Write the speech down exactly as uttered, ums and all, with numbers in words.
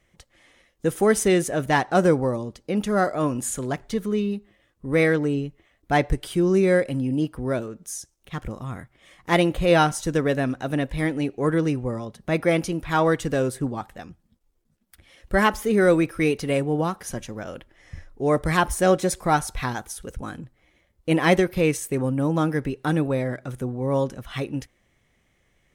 The forces of that other world enter our own selectively, rarely, by peculiar and unique roads, capital R, adding chaos to the rhythm of an apparently orderly world by granting power to those who walk them. Perhaps the hero we create today will walk such a road, or perhaps they'll just cross paths with one. In either case, they will no longer be unaware of the world of heightened